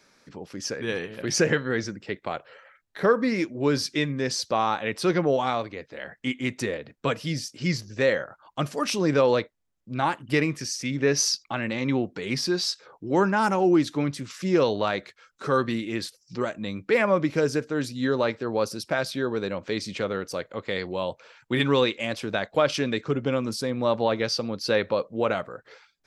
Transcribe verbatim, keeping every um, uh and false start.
if we say yeah, yeah. if we say everybody's in the cake pot. Kirby was in this spot, and it took him a while to get there. It, it did, but he's he's there. Unfortunately, though, like not getting to see this on an annual basis, we're not always going to feel like Kirby is threatening Bama, because if there's a year like there was this past year where they don't face each other, it's like, okay, well, we didn't really answer that question. They could have been on the same level, I guess some would say, but whatever.